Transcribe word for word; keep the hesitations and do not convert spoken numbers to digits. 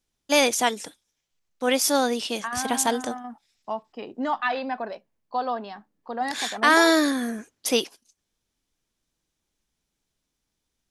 Le de Salto. Por eso dije, ¿será Salto? Ah, ok. No, ahí me acordé. Colonia. Colonia, Sacramento. Ah, sí.